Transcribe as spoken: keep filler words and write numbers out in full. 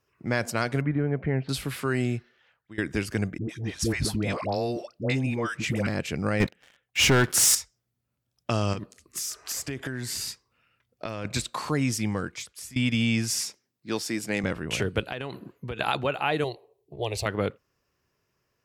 Matt's not going to be doing appearances for free. We're, there's going to be his face will be on all any merch you can imagine, right? Shirts, uh, s- stickers, uh, just crazy merch, C Ds. You'll see his name everywhere. Sure, but I don't. But I, what I don't want to talk about